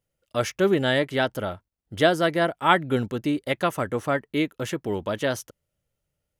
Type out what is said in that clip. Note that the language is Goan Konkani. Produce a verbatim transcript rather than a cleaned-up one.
अष्टविनायक यात्रा, ज्या जाग्यार आठ गणपती एका फाटोफाट एक अशे पळोवपाचे आसता.